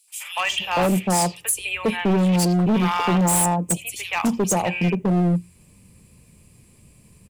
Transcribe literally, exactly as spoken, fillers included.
Freundschaft, Freundschaft Beziehungen, Beziehungen Liebeskummer, das zieht sich ja auch ein bisschen